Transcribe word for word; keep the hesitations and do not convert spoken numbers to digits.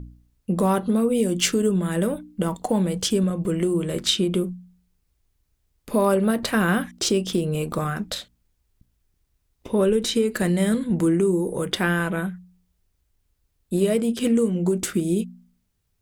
Got ma wiye ocudo malo dok kome tye ma bulu lacido. Pol matar tye ki i nge got. Polo tye ka nen bulu otara. Yadi ki lum gutwi.